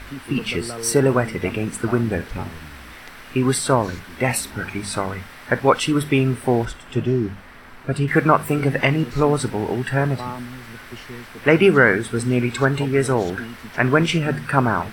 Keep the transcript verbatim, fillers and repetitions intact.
features silhouetted against the window pane. He was sorry, desperately sorry, at what she was being forced to do, but he could not think of any plausible alternative. Lady Rose was nearly twenty years old, and when she had come out,